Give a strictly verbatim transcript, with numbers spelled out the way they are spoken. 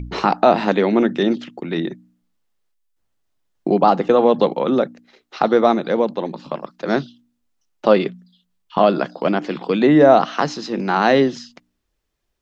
نحققها اليومين الجايين في الكلية. وبعد كده برضه بقول لك حابب اعمل ايه برضه لما اتخرج. تمام. طيب، هقول لك وانا في الكلية حاسس ان عايز